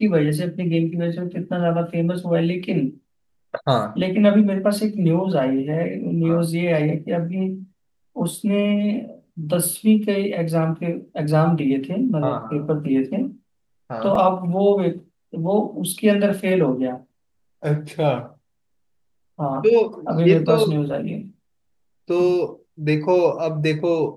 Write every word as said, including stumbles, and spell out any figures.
की वजह से, अपने गेम की वजह से कितना ज्यादा फेमस हुआ है। लेकिन हाँ लेकिन अभी मेरे पास एक न्यूज आई है। हाँ न्यूज ये आई है कि अभी उसने दसवीं के एग्जाम के एग्जाम दिए थे, हाँ मतलब हाँ पेपर दिए थे। तो हाँ। अब वो वो उसके अंदर फेल हो गया। अच्छा। हाँ, तो अभी ये मेरे तो पास न्यूज आई है। तो देखो, अब देखो,